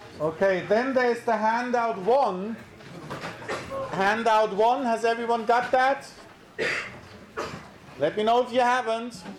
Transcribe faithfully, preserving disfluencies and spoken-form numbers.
Okay, then there's the handout one. Handout one, has everyone got that? Let me know if you haven't.